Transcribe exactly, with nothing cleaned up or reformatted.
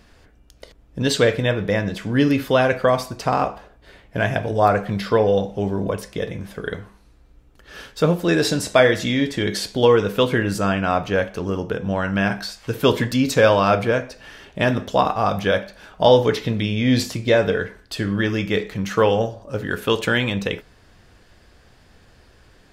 And this way I can have a band that's really flat across the top, and I have a lot of control over what's getting through. So hopefully this inspires you to explore the filter design object a little bit more in Max, the filter detail object, and the plot object, all of which can be used together to really get control of your filtering and take